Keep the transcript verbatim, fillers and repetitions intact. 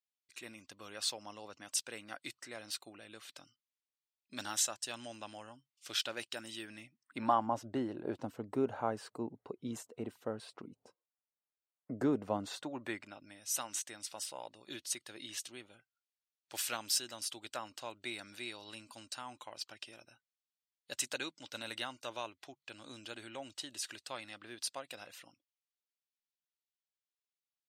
verkligen inte börja sommarlovet med att spränga ytterligare en skola i luften. Men här satt jag en måndag morgon, första veckan i juni, i mammas bil utanför Good High School på East eighty-first Street. Good var en stor byggnad med sandstensfasad och utsikt över East River. På framsidan stod ett antal B M W och Lincoln Town Cars parkerade. Jag tittade upp mot den eleganta valvporten och undrade hur lång tid det skulle ta innan jag blev utsparkad härifrån.